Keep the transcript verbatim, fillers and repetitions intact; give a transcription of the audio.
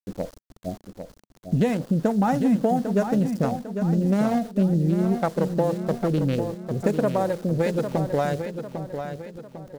Gente, então mais um ponto de atenção. Não envie a proposta por e-mail. Você trabalha com vendas complexas.